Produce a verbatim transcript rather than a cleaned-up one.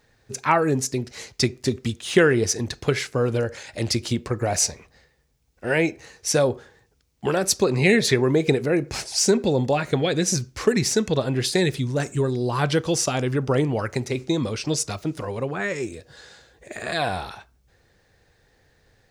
It's our instinct to, to be curious and to push further and to keep progressing. All right. So we're not splitting hairs here. We're making it very simple and black and white. This is pretty simple to understand if you let your logical side of your brain work and take the emotional stuff and throw it away. Yeah.